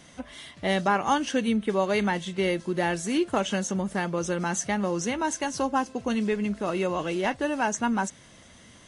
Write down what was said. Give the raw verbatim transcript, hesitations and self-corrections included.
بر آن شدیم که با آقای مجید گودرزی کارشناس محترم بازار مسکن و حوزه مسکن صحبت بکنیم، ببینیم که آیا واقعیت داره و اصلا مسکن